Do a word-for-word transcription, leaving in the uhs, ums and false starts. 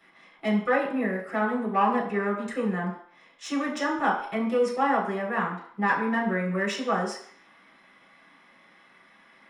and Bright Mirror crowning the walnut bureau between them, she would jump up and gaze wildly around, not remembering where she was,